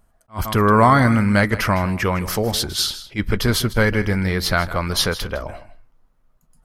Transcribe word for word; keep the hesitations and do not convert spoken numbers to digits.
After Orion and Megatron joined forces, he participated in the attack on the Citadel.